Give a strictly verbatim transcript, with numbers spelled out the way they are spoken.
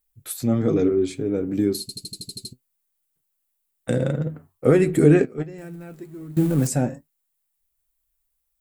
Tutunamıyorlar öyle şeyler biliyorsun. Ee, öyle öyle öyle yerlerde gördüğümde mesela